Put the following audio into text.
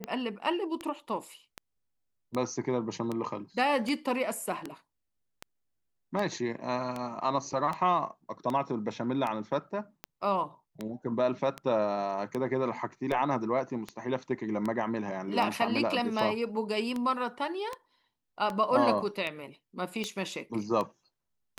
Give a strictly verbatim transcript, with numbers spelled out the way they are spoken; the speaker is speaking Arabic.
قلب قلب وتروح طافي. بس كده البشاميل خلص. ده دي الطريقة السهلة. ماشي. آه انا الصراحة اقتنعت بالبشاميل عن الفتة. اه وممكن بقى الفتة كده كده لو حكيتي لي عنها دلوقتي مستحيل افتكر لما اجي اعملها، يعني لا مش هعملها خليك قد لما شهر يبقوا جايين مرة تانية آه بقول لك اه وتعمل، مفيش مشاكل. بالظبط.